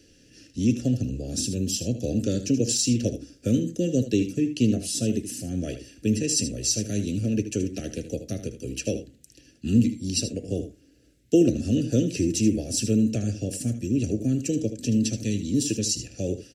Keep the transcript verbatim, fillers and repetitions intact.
以抗衡華盛頓所講嘅中國試圖響該個地區建立勢力範圍並且成為世界影響力最大嘅國家嘅舉措。五月二十六號，布林肯響喬治華盛頓大學發表有關中國政策嘅演說嘅時候，